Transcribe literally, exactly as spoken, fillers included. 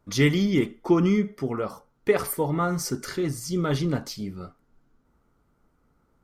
Jelly est connu pour leurs performances très imaginatives.